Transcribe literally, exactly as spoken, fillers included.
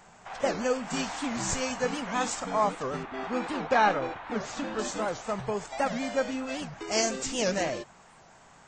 Have no D Q C W has to offer will do battle with superstars from both W W E and T N A.